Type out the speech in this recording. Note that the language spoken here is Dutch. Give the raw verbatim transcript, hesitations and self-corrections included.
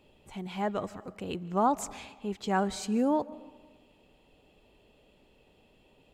En hebben over, oké, okay, wat heeft jouw ziel